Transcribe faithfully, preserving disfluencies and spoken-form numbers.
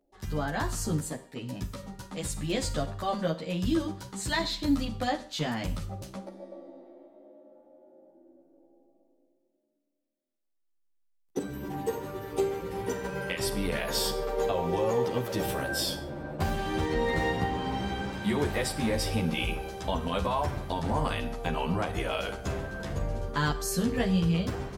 द्वारा सुन सकते हैं। S B S dot com dot A you slash Hindi पर जाएं। S B S, a world of difference. You're with S B S Hindi on mobile, online and on radio. आप सुन रहे हैं